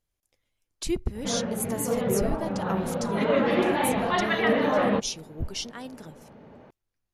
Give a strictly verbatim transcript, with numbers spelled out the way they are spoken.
Typisch ist das verzögerte Auftreten und verzerrte Regeln nach einem chirurgischen Eingriff.